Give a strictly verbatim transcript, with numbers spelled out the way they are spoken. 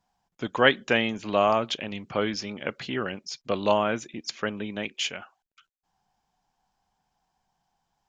The Great Dane's large and imposing appearance belies its friendly nature.